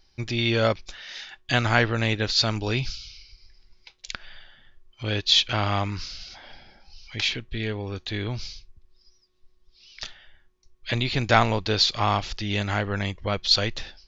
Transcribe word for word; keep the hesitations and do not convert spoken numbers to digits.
the uh, nhibernate assembly, which um, we should be able to do. And you can download this off the nhibernate website.